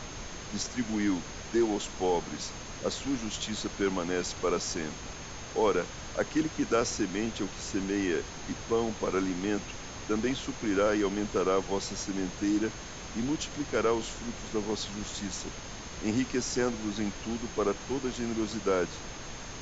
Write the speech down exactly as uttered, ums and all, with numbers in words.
distribuiu, deu aos pobres, a sua justiça permanece para sempre. Ora, aquele que dá semente ao que semeia e pão para alimento, também suprirá e aumentará a vossa sementeira e multiplicará os frutos da vossa justiça, enriquecendo-vos em tudo para toda generosidade,